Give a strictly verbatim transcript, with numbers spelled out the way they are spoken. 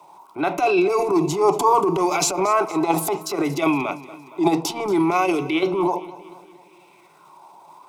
natal lewru jiyotoɗo dow asaman e nder feccere jamma ina tiimi maayo deeƴngo.